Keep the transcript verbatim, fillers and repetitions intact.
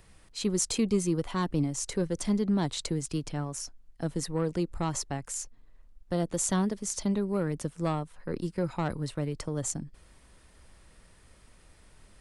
She was too dizzy with happiness to have attended much to his details of his worldly prospects, but at the sound of his tender words of love her eager heart was ready to listen.